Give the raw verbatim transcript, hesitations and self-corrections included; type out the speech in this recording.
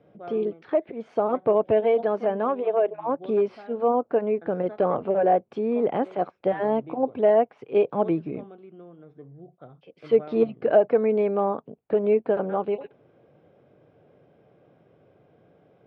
est très puissant pour opérer dans un environnement qui est souvent connu comme étant volatile, incertain, complexe et ambigu, ce qui est euh, communément connu comme l'environnement.